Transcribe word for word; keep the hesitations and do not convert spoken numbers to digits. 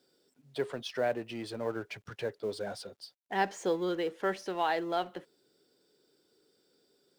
different strategies in order to protect those assets? Absolutely. First of all, I love the